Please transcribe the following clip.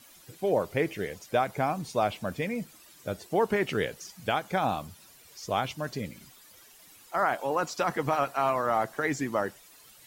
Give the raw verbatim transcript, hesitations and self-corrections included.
four patriots dot com slash martini. That's four patriots dot com slash martini. All right, well, let's talk about our uh, crazy Mark.